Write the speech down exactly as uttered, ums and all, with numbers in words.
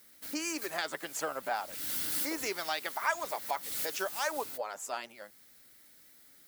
He even has a concern about it. He's even like, if I was a fucking pitcher, I wouldn't want to sign here.